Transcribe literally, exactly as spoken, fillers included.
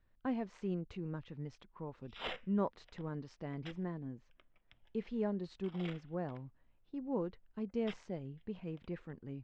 I have seen too much of Mister Crawford not to understand his manners. If he understood me as well, he would, I dare say, behave differently.